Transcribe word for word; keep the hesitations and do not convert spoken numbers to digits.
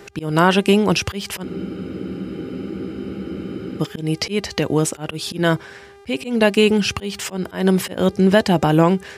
Spionage ging und spricht von Souveränität der U S A durch China. Peking dagegen spricht von einem verirrten Wetterballon,